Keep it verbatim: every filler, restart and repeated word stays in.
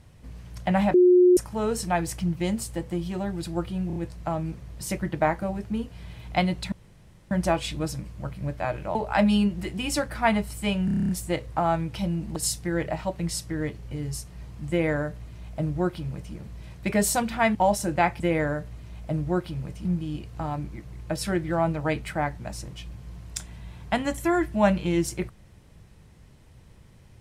and I had closed, and I was convinced that the healer was working with um, sacred tobacco with me, and it tur turns out she wasn't working with that at all. I mean, th these are kind of things that um, can, the spirit, a helping spirit is there and working with you. Because sometimes also that there and working with you can be um, a sort of you're on the right track message. And the third one is, it